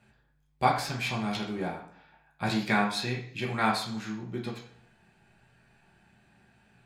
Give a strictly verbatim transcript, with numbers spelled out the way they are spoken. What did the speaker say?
Pak jsem šel na řadu já a říkám si, že u nás mužů by to